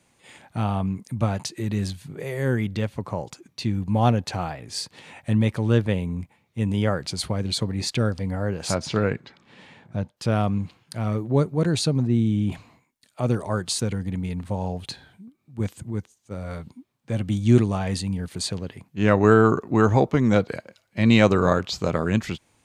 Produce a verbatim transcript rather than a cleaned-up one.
Um, but it is very difficult to monetize and make a living in the arts. That's why there's so many starving artists. That's right. But um, uh, what what are some of the other arts that are going to be involved with with uh, that'll be utilizing your facility? Yeah, we're we're hoping that any other arts that are interested